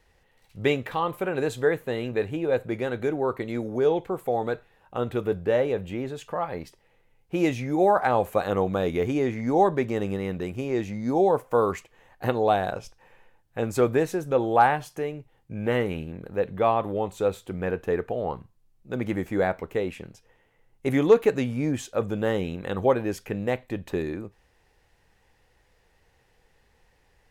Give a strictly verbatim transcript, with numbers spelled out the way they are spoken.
being confident of this very thing, that he who hath begun a good work in you will perform it until the day of Jesus Christ. He is your Alpha and Omega. He is your beginning and ending. He is your first and last. And so this is the lasting name that God wants us to meditate upon. Let me give you a few applications. If you look at the use of the name and what it is connected to,